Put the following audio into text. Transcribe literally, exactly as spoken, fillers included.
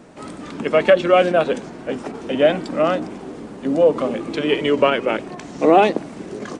If I catch you riding at it again, right, you walk on it until you get your new bike back. All right?